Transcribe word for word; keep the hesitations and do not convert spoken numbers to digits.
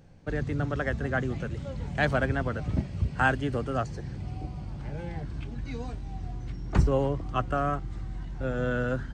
पर या तीन नंबरला काहीतरी गाडी उतरली, काय फरक नाही पडत, हार जीत होतच असते. सो आता